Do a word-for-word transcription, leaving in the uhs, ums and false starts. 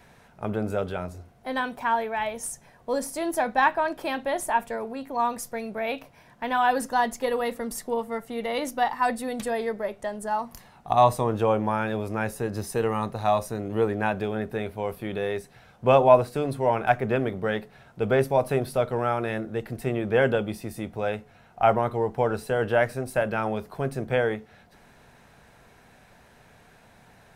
I'm Denzel Johnson. And I'm Callie Rice. Well, the students are back on campus after a week-long spring break. I know I was glad to get away from school for a few days, but how'd you enjoy your break, Denzel? I also enjoyed mine. It was nice to just sit around the house and really not do anything for a few days. But while the students were on academic break, the baseball team stuck around and they continued their W C C play. iBronco reporter Sarah Jackson sat down with Quentin Perry